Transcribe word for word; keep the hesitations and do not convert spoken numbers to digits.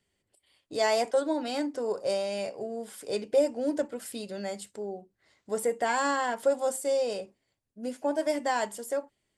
E aí, a todo momento, é, o, f- ele pergunta pro filho, né? Tipo, você tá. Foi você? Me conta a verdade. Se o seu